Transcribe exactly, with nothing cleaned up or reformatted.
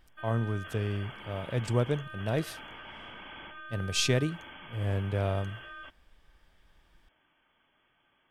armed with a uh, edged weapon, a knife, and a machete, and um,